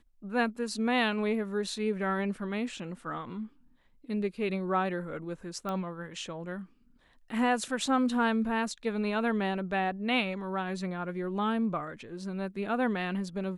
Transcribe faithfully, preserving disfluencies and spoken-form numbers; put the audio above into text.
that this man we have received our information from, indicating Riderhood with his thumb over his shoulder, has for some time past given the other man a bad name arising out of your lime barges, and that the other man has been a